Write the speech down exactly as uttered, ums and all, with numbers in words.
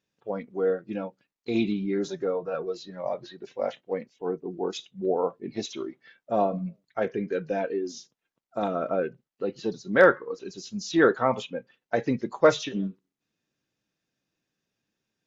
point where, you know, eighty years ago, that was, you know, obviously the flashpoint for the worst war in history. Um, I think that that is, uh, a, like you said, it's a miracle. It's, it's a sincere accomplishment. I think the question